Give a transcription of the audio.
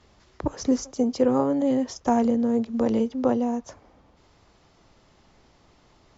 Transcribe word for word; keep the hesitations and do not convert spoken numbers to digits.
после стентированные стали ноги болеть болят